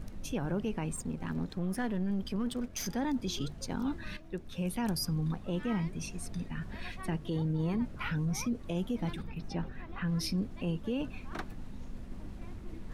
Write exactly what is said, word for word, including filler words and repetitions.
여러 개가 있습니다. 뭐 동사로는 기본적으로 주다란 뜻이 있죠. 그리고 개사로서 뭐뭐에게란 뜻이 있습니다. 자, 게이미엔 당신에게가 좋겠죠. 당신에게